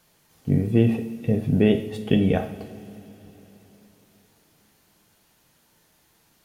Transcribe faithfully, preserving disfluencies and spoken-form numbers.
du VfB Stuttgart.